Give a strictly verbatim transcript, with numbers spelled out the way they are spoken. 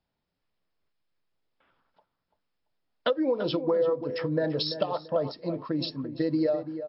Everyone is aware of the tremendous stock price increase in NVIDIA.